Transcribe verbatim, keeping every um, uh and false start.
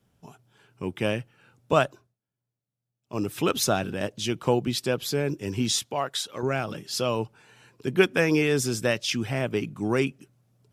Okay? But on the flip side of that, Jacoby steps in and he sparks a rally. So the good thing is, is that you have a great